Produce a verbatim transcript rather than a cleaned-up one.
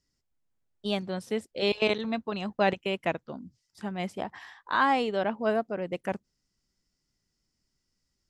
Y entonces él me ponía a jugar que de cartón. O sea, me decía, ay, Dora juega, pero es de cartón.